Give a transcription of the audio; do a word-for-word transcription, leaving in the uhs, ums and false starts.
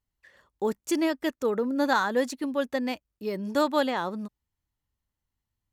ഒച്ചിനെയൊക്കെ തൊടുന്നത് ആലോചിക്കുമ്പോൾ തന്നെ എന്തോ പോലെ ആവുന്നു.